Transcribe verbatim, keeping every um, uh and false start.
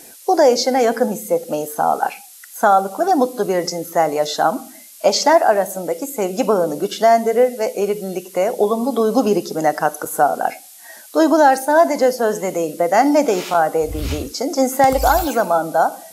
Bu da eşine yakın hissetmeyi sağlar. Sağlıklı ve mutlu bir cinsel yaşam, eşler arasındaki sevgi bağını güçlendirir ve evlilikte olumlu duygu birikimine katkı sağlar. Duygular sadece sözle değil, bedenle de ifade edildiği için cinsellik aynı zamanda